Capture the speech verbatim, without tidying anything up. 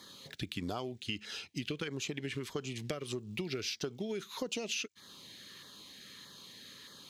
praktyki nauki i tutaj musielibyśmy wchodzić w bardzo duże szczegóły, chociaż